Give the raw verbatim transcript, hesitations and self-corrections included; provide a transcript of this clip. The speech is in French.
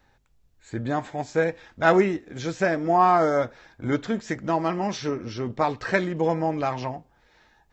C'est bien français. Bah oui, je sais. Moi, euh, le truc, c'est que normalement, je, je parle très librement de l'argent.